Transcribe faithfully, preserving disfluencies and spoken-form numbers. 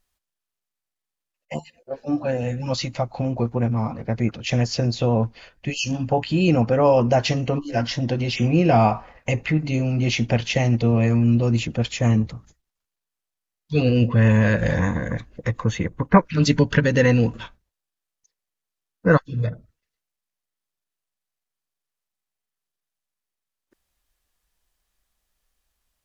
Eh, comunque uno si fa comunque pure male, capito? Cioè nel senso, tu dici un pochino, però da centomila a centodiecimila è più di un dieci per cento e un dodici per cento. Comunque eh, è così, purtroppo non si può prevedere nulla. Però vabbè.